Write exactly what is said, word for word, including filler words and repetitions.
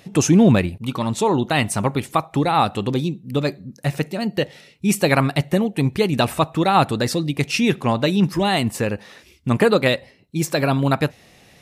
Tutto sui numeri, dico non solo l'utenza, ma proprio il fatturato, dove, gli, dove effettivamente Instagram è tenuto in piedi dal fatturato, dai soldi che circolano, dagli influencer. Non credo che Instagram, una piattaforma